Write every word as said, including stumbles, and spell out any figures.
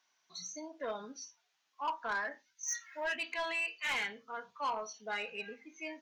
Symptoms occur sporadically and are caused by a deficiency